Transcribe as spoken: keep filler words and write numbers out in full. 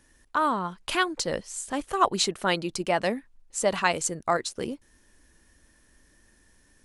"Ah, Countess, I thought we should find you together," said Hyacinth archly.